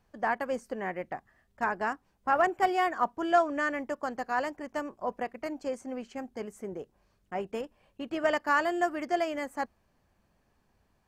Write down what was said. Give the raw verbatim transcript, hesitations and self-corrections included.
దాటవేస్తున్నాడట. కాగా పవన్ కళ్యాణ్ అప్పుల్లో ఉన్నానంటూ కొంతకాలం క్రితం ఓ ప్రకటన చేసిన విషయం తెలిసిందే. అయితే ఇటీవల కాలంలో విడుదలైన